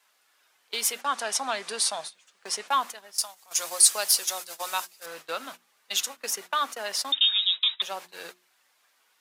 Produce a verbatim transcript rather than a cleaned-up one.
Et c'est pas intéressant dans les deux sens. Je trouve que c'est pas intéressant quand je reçois ce genre de remarques d'hommes, mais je trouve que c'est pas intéressant ce genre de